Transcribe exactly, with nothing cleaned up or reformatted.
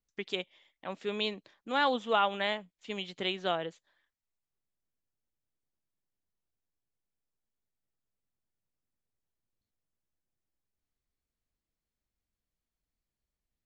Porque é um filme, não é usual, né? Filme de três horas.